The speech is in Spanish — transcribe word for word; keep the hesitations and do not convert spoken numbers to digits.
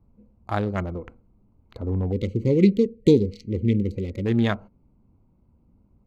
al ganador. Cada uno vota a su favorito, todos los miembros de la academia